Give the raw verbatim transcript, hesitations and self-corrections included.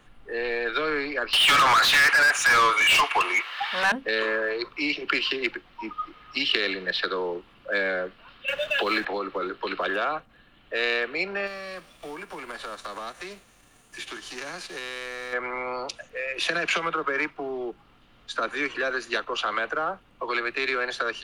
Ε, εδώ η αρχική ονομασία ήταν Θεοδυσσούπολη. Ναι. Ε, είχε, υπήρχε, είχε Έλληνες εδώ ε, πολύ, πολύ, πολύ, πολύ παλιά. Ε, είναι πολύ πολύ μέσα στα βάθη της Τουρκίας. Ε, ε, σε ένα υψόμετρο περίπου στα δύο χιλιάδες διακόσια μέτρα. Το κολυμβητήριο είναι στα